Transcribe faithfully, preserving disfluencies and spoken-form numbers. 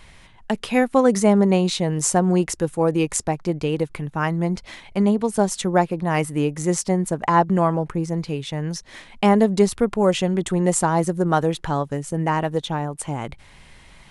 A careful examination some weeks before the expected date of confinement enables us to recognize the existence of abnormal presentations and of disproportion between the size of the mother's pelvis and that of the child's head.